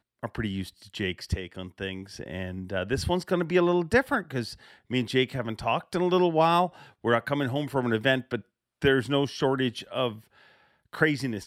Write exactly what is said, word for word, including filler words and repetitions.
are pretty used to Jake's take on things. And uh, this one's going to be a little different because me and Jake haven't talked in a little while. We're not coming home from an event, but there's no shortage of craziness